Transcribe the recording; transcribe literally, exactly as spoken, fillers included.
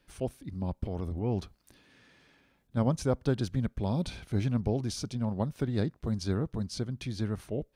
fourth in my part of the world. Now, once the update has been applied, version and build is sitting on one thirty-eight dot zero dot seven two zero four.